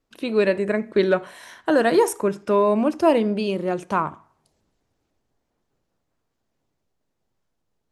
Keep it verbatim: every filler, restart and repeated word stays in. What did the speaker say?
Figurati, tranquillo. Allora, io ascolto molto R and B in realtà.